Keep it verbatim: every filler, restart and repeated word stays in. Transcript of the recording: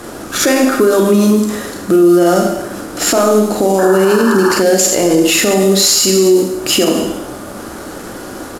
Frank Wilmin, Brewer, Fang Kuo-wei Nicholas and Chong Siew-keong.